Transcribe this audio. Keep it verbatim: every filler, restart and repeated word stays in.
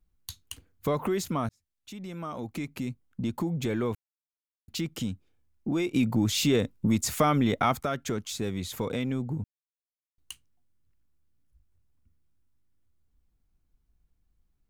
For Christmas, Chidinma Okeke dey cook jollof chicken wey e go share with family after church service for Enugu.